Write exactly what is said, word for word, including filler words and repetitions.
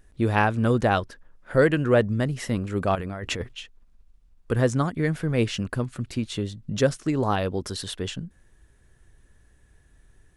You have, no doubt, heard and read many things regarding our church. But has not your information come from teachers justly liable to suspicion?